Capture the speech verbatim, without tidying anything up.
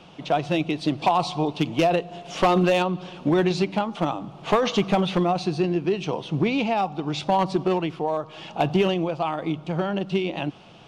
which I think it's impossible to get it from them. Where does it come from? First, it comes from us as individuals. We have the responsibility for uh, dealing with our eternity and